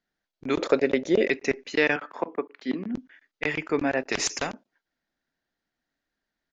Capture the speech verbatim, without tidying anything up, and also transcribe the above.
D'autres délégués étaient Pierre Kropotkin, Enrico Malatesta.